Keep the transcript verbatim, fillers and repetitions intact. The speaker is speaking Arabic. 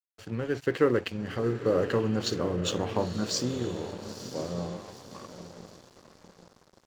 في دماغي الفكرة لكنّي حابب أكوّن نَفْسي الأول بصراحة بنَفْسي و و